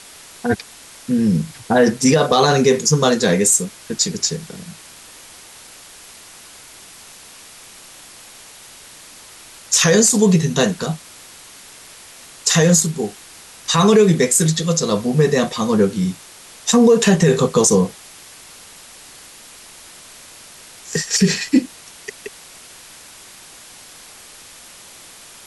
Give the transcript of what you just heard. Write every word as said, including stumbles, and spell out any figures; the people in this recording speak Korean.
아, 음, 아, 네가 말하는 게 무슨 말인지 알겠어. 그치, 그치. 자연수복이 된다니까? 자연수복. 방어력이 맥스를 찍었잖아. 몸에 대한 방어력이. 황골탈퇴를 겪어서.